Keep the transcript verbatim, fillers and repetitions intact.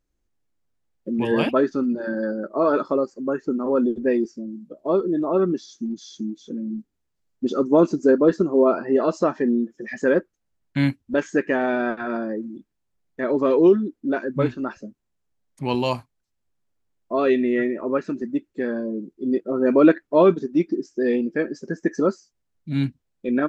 ان والله. بايثون اه آه، لا خلاص بايثون هو اللي دايس يعني. اه لان ار مش مش مش يعني مش ادفانسد زي بايثون. هو هي اسرع في ال- في الحسابات، امم. بس ك يعني كاوفر اول لا امم. بايثون احسن. والله. اه يعني يعني بايثون بتديك آه، يعني زي ما بقول لك اه بتديك است- يعني فاهم statistics بس. امم. انما